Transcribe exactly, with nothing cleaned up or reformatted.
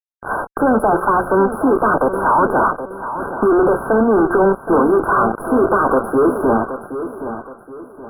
正在发生巨大的调整，你们的生命中有一场巨大的觉醒。